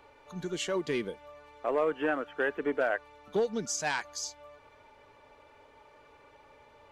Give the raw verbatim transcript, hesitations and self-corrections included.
Welcome to the show, David. Hello, Jim. It's great to be back. Goldman Sachs